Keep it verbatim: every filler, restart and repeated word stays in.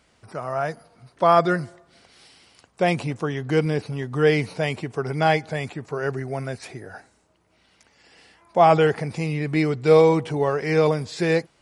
It's all right. Father, thank you for your goodness and your grace. Thank you for tonight. Thank you for everyone that's here. Father, continue to be with those who are ill and sick.